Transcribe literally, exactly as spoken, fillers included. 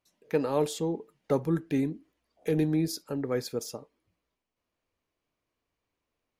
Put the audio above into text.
can also double-team enemies and vice versa.